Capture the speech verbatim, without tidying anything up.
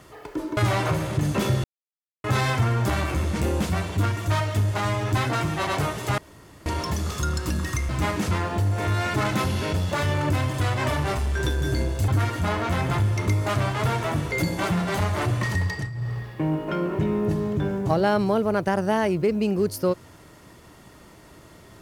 Hola, molt bona tarda i benvinguts tots.